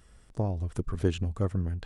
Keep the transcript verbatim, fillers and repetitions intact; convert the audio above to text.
fall of the provisional government.